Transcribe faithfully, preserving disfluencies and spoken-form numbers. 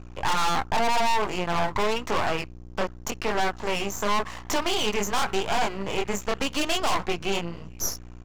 uh, all, you know, going to a particular place. So to me, it is not the end, it is the beginning of begins.